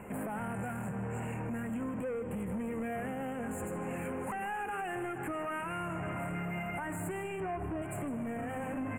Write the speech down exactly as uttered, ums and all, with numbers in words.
Father, now you don't give me rest. When I look around, I see your faithfulness.